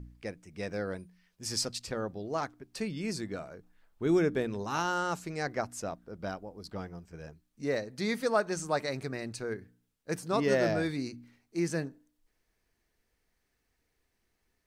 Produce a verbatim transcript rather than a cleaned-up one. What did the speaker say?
get it together, and this is such terrible luck. But two years ago, we would have been laughing our guts up about what was going on for them. Yeah. Do you feel like this is like Anchorman two? It's not yeah. that the movie isn't